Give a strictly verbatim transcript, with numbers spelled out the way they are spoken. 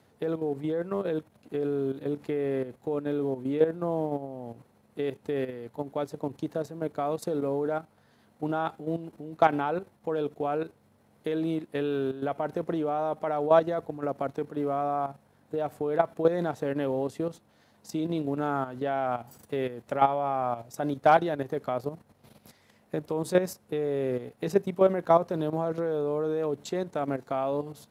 el gobierno, el, el, el que con el gobierno este, con cual se conquista ese mercado se logra una, un, un canal por el cual el, el, la parte privada paraguaya como la parte privada de afuera pueden hacer negocios sin ninguna ya eh, traba sanitaria en este caso. Entonces, eh, ese tipo de mercados tenemos alrededor de ochenta mercados